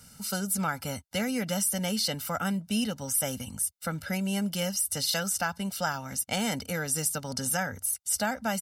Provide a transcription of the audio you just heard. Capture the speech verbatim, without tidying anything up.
Foods Market. They're your destination for unbeatable savings. From premium gifts to show-stopping flowers and irresistible desserts. Start by